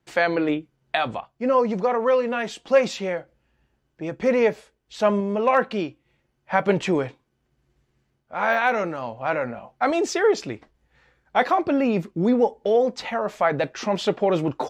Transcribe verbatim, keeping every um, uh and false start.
family ever. You know, you've got a really nice place here. Be a pity if some malarkey happened to it. I, I don't know, I don't know. I mean, seriously. I can't believe we were all terrified that Trump supporters would